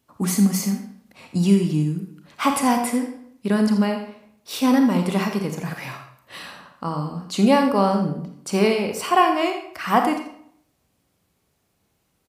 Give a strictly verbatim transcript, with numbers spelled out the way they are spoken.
웃음 웃음, 유유, 하트 하트 이런 정말 희한한 말들을 하게 되더라고요. 어, 중요한 건 제 사랑을 가득